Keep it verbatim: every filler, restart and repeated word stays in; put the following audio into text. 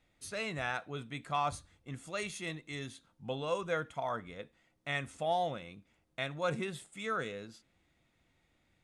Saying that was because inflation is below their target and falling, and what his fear is